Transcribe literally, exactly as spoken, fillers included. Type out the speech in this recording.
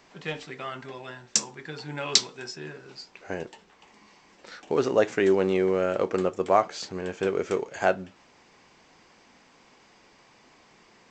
potentially gone to a landfill, because who knows what this is. Right. What was it like for you when you uh, opened up the box? I mean, if it if it had